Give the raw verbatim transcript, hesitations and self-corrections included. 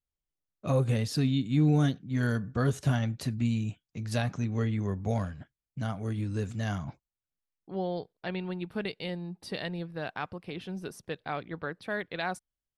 Okay, so you, you want your birth time to be exactly where you were born, not where you live now. Well, I mean, when you put it into any of the applications that spit out your birth chart, it asks